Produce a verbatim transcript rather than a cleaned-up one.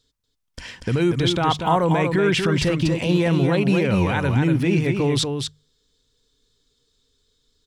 The move, the to, move stop to stop automakers, automakers from taking, from taking A M radio, radio out of new vehicles, vehicles